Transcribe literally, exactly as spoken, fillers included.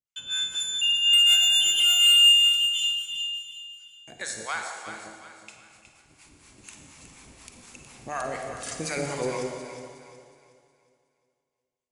It's last one. Alright, since I don't have a little